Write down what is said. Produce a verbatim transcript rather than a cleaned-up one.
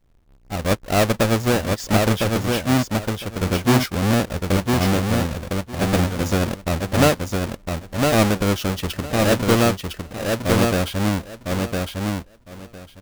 האבטר הזה, האבטר הזה, אשמח לשפר הגלגול שהוא עונה, הגלגול שהוא עונה, הגלגול הזה העבודה, וזה העבודה, העמד הראשון שיש לו פעם גדולה, שיש לו פעם גדולה, השני, העמד השני,